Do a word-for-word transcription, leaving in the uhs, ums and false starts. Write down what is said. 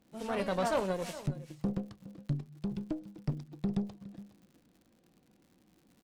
生まれた場所は生まれた場所。